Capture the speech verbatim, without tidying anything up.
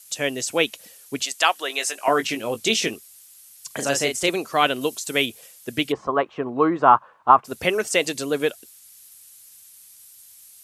turn this week, which is doubling as an Origin audition. As I said, Stephen Crichton looks to be the biggest selection loser after the Penrith Centre delivered